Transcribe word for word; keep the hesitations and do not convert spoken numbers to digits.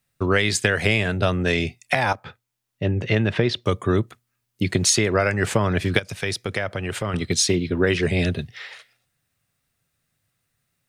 raise their hand on the app and in the Facebook group. You can see it right on your phone. If you've got the Facebook app on your phone, you can see it. You can raise your hand and